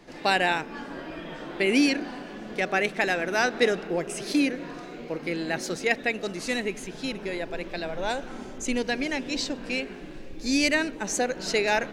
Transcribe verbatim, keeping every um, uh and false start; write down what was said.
para pedir que aparezca la verdad, pero, o exigir, porque la sociedad está en condiciones de exigir que hoy aparezca la verdad, sino también aquellos que quieran hacer llegar